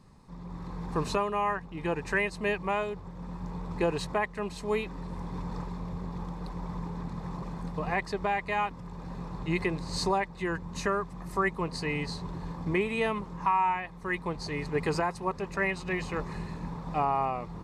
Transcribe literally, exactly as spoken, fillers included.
From sonar, you go to transmit mode, go to spectrum sweep. We'll exit back out. You can select your chirp frequencies, medium, high frequencies, because that's what the transducer uh,